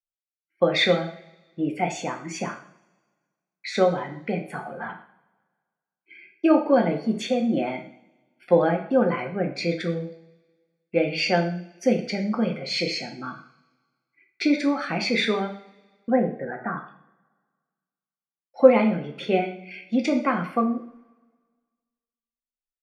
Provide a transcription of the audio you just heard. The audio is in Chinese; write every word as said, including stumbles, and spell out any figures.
佛说：“你再想想。”说完便走了。又过了一千年，佛又来问蜘蛛：“人生最珍贵的是什么？”蜘蛛还是说：“未得到。”忽然有一天，一阵大风